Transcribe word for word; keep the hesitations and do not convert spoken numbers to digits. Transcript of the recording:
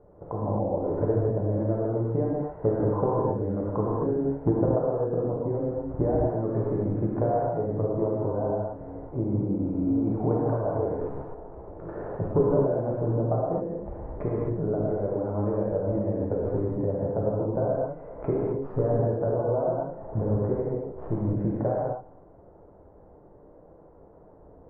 Como referente también en Andalucía, en los jóvenes y en los colegios, y esta parte de promoción ya en lo que significa el propio Alcalá y, y Huesca a la vez. Después habrá una segunda parte, que es la que de alguna manera también el presidente ha empezado a apuntar, que se ha empezado a hablar de lo que significa